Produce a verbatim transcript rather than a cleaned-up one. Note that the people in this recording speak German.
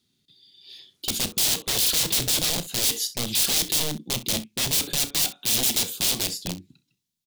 Die verbauten Schulterbügel verletzten die Schultern und den Oberkörper einiger Fahrgäste.